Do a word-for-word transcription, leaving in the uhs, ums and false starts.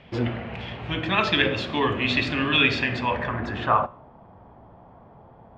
We can ask you about the score review system. It really seems to like come into sharp.